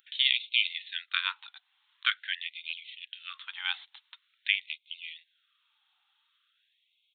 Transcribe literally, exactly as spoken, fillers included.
én hiszem, tehát tök könnyedén is tudod, hogy ő ezt tényleg is